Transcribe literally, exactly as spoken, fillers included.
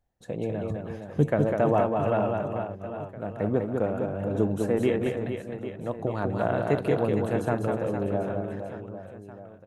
sẽ như nào. Với cả người ta bảo là là, là, là, là cái việc uh, dùng xe điện, điện nó cũng hẳn đã tiết kiệm nguồn xe xăng rồi, tại vì là